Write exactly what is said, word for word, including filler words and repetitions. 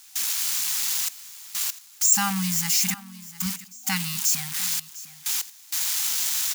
Самые изощренные столетия.